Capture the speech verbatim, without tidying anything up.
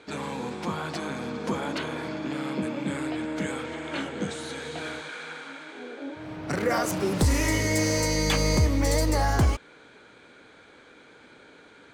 Разбуди меня.